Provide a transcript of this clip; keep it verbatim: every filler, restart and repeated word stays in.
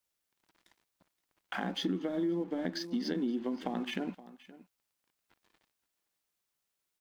Absolute value of x is an even function.